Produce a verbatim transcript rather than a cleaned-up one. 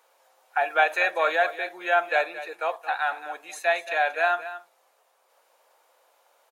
البته باید بگویم در این کتاب تعمدی سعی کردم